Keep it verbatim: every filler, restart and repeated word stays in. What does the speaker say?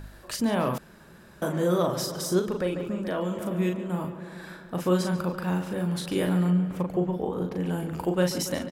Knæver med os og sidde på bænken der uden for hytten og, og fået sig en kop kaffe, og måske er der nogen fra grupperådet eller en gruppeassistent.